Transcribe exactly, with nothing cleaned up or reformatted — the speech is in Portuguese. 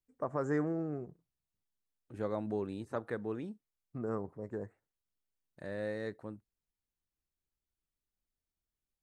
Pra fazer um. Jogar um bolinho. Sabe o que é bolinho? Não, como é que é? É quando